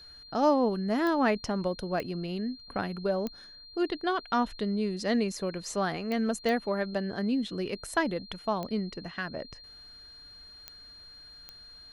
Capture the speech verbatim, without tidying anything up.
"Oh, now I tumble to what you mean," cried Will, who did not often use any sort of slang, and must therefore have been unusually excited to fall into the habit.